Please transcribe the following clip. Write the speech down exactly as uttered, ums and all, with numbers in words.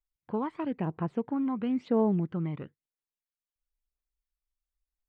壊されたパソコンの弁償を求める。